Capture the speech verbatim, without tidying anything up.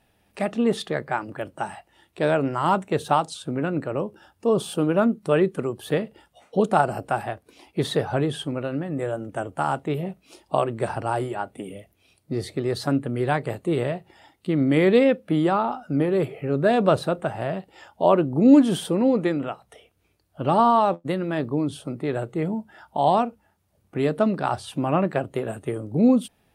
Catalyst का काम करता है कि अगर नाद के साथ सुमिरन करो तो सुमिरन त्वरित रूप से होता रहता है। इससे हरि सुमिरन में निरंतरता आती है और गहराई आती है, जिसके लिए संत मीरा कहती है कि मेरे पिया मेरे हृदय बसत है और गूंज सुनूं दिन रात। रात दिन मैं गूंज सुनती रहती हूँ और प्रियतम का स्मरण करती रहती हूँ। गूंज